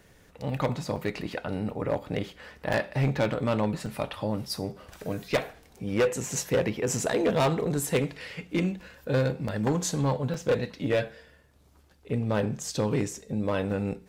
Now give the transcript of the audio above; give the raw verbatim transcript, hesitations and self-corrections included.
kommt es auch wirklich an oder auch nicht. Da hängt halt immer noch ein bisschen Vertrauen zu. Und ja, jetzt ist es fertig. Es ist eingerahmt und es hängt in äh, meinem Wohnzimmer und das werdet ihr in meinen Stories, in meinen